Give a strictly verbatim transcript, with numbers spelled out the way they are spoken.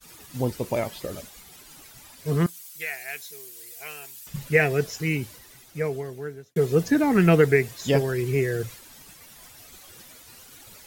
once the playoffs start up. Mm-hmm. Yeah, absolutely. Um, yeah, let's see. Yo, where where this goes. Let's hit on another big story yeah. here.